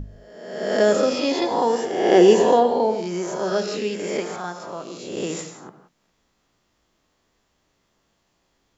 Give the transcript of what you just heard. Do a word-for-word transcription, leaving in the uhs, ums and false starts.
The association holds at least four home visits over three to six months for each case.